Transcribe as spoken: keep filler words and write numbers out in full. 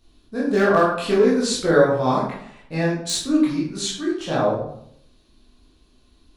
Then there are Killy the sparrowhawk and Spooky the screech owl.